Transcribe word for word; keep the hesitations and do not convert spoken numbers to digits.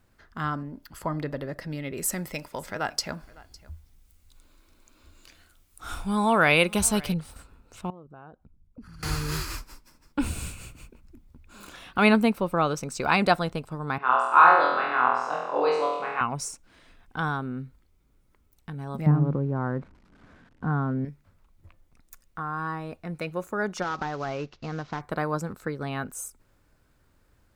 um, formed a bit of a community. So I'm thankful for that too. Well, all right. I guess all right. I can f- follow that. Um, I mean, I'm thankful for all those things too. I am definitely thankful for my house. I love my house. I've always loved my house. Um, and I love yeah. my little yard. Um, I am thankful for a job I like and the fact that I wasn't freelance